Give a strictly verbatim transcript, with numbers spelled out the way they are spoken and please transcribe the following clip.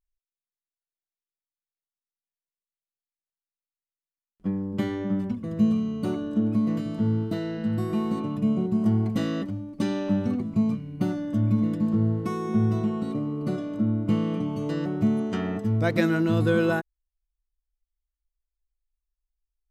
Back in another life.